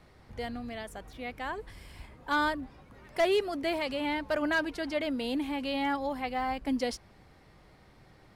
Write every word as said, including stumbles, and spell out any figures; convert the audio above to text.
ਨੂੰ ਮੇਰਾ ਸਤਿ ਸ਼੍ਰੀ ਅਕਾਲ। ਕਈ ਮੁੱਦੇ ਹੈਗੇ ਹੈ, ਪਰ ਉਹਨਾਂ ਵਿੱਚੋਂ ਜਿਹੜੇ ਮੇਨ ਹੈਗੇ ਆ ਉਹ ਹੈਗਾ ਹੈ ਕੰਜਸਟ